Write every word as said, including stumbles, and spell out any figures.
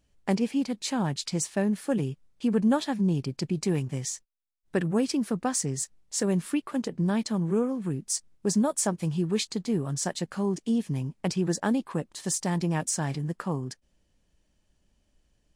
And if he'd had charged his phone fully, he would not have needed to be doing this. But waiting for buses, so infrequent at night on rural routes, was not something he wished to do on such a cold evening, and he was unequipped for standing outside in the cold.